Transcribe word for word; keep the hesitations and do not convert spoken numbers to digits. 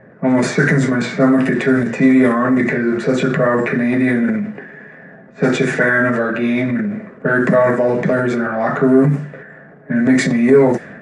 almost sickens my stomach to turn the T V on because I'm such a proud Canadian and such a fan of our game and very proud of all the players in our locker room, and it makes me ill.